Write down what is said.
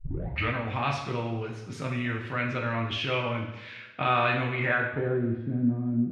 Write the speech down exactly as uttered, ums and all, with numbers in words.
General Hospital with some of your friends that are on the show, and uh, I know we had Perry Shin on